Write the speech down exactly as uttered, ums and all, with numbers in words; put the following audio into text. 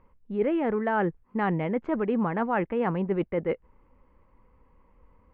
இறை அருளால் நான் நினைச்சபடி மண வாழ்க்கை அமைந்துவிட்டது.